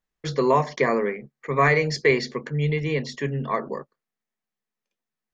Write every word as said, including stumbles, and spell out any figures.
the Loft Gallery, providing space for community and student artwork.